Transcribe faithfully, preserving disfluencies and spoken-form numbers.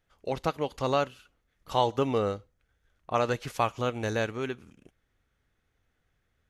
Ortak noktalar kaldı mı? Aradaki farklar neler? Böyle